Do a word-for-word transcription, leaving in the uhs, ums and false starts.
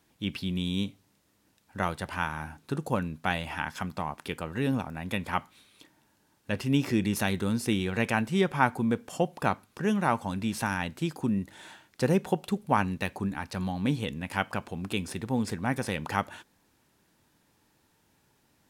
อี พี นี้เราจะพาทุกคนไปหาคำตอบเกี่ยวกับเรื่องเหล่านั้นกันครับและที่นี่คือ Design Don't See รายการที่จะพาคุณไปพบกับเรื่องราวของดีไซน์ที่คุณจะได้พบทุกวันแต่คุณอาจจะมองไม่เห็นนะครับกับผมเก่งสิทธิพงศ์สิทธิมาศเกษมครับ